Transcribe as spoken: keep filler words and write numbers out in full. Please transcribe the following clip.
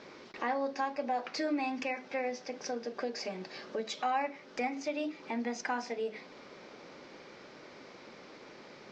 I will talk about two main characteristics of the quicksand, which are density and viscosity.